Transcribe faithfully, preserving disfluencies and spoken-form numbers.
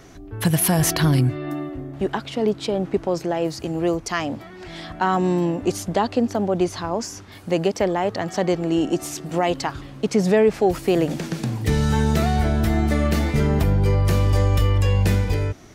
for the first time. You actually change people's lives in real time. Um, it's dark in somebody's house, they get a light and suddenly it's brighter. It is very fulfilling.